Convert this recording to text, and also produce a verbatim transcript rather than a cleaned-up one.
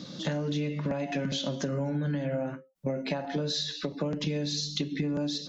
Elegiac writers of the Roman era were Catullus, Propertius, Tibullus,